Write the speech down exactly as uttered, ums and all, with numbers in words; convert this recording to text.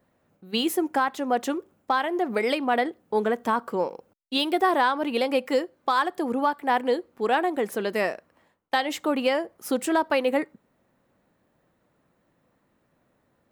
வீசும் காற்று மற்றும் பரந்த வெள்ளை மணல் உங்களை தாக்கும். இங்கதான் ராமர் இலங்கைக்கு பாலத்தை உருவாக்குனார்னு புராணங்கள் சொல்லுது. தனுஷ்கோடிய சுற்றுலா பயணிகள்